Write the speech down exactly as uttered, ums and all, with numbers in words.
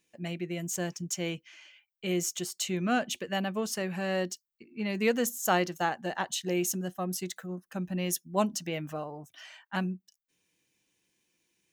maybe the uncertainty is just too much. But then I've also heard, you know, the other side of that, that actually some of the pharmaceutical companies want to be involved. Um,